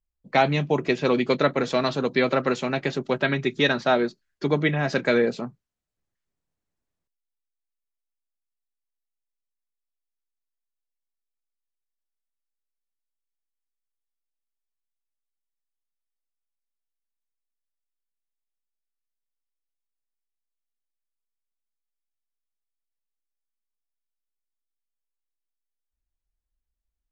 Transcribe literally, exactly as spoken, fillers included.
cambian porque se lo diga otra persona o se lo pide a otra persona que supuestamente quieran, ¿sabes? ¿Tú qué opinas acerca de eso?